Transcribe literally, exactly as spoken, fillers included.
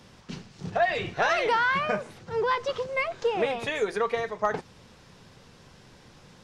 Hey! Hey! Hi, guys! I'm glad you can make it. Me too. Is it okay if I park